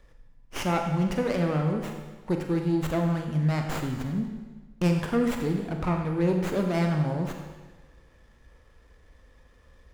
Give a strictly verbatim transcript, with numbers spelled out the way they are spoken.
shot winter arrows, which were used only in that season, and cursed upon the ribs of animals